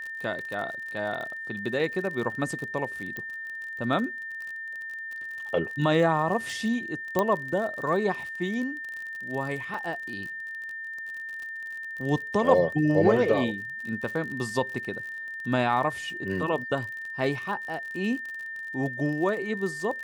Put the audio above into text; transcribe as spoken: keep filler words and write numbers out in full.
ك ك ك في البدايه كده بيروح ماسك الطلب في ايده، تمام؟ حلو. ما يعرفش الطلب ده رايح فين وهيحقق ايه، والطلب اه هو جواه مالوش دعوه. ايه. انت فاهم بالظبط كده، ما يعرفش امم الطلب ده هيحقق ايه وجواه ايه بالظبط،